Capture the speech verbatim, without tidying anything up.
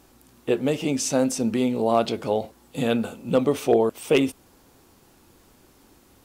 it making sense and being logical. And number four, faith.